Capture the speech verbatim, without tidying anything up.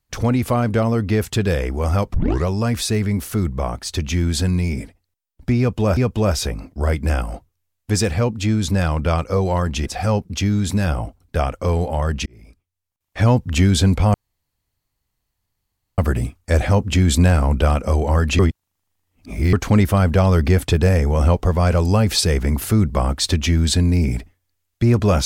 twenty-five dollars gift today will help put a life-saving food box to Jews in need. Be a, ble- a blessing right now. Visit help jews now dot org. It's help jews now dot org. Help Jews in Poverty at help jews now dot org. Your twenty-five dollars gift today will help provide a life-saving food box to Jews in need. Be a blessing.